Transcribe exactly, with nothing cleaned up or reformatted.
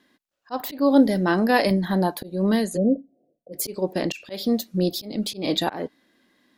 Hauptfiguren der Manga in Hana to Yume sind, der Zielgruppe entsprechend, Mädchen im Teenageralter.